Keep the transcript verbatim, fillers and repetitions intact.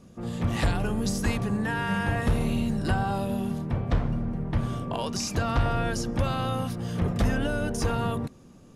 How do we sleep at night, love? All the stars above, we're pillow talk.